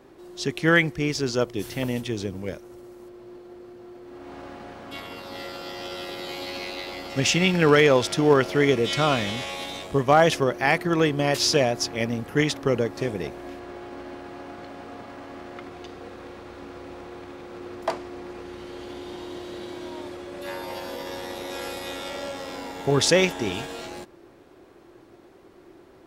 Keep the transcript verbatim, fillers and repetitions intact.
securing pieces up to ten inches in width. Machining the rails two or three at a time provides for accurately matched sets and increased productivity. For safety,